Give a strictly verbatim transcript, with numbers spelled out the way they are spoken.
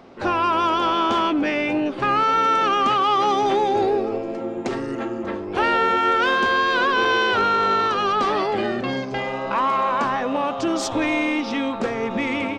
Coming home, home, I want to squeeze you, baby.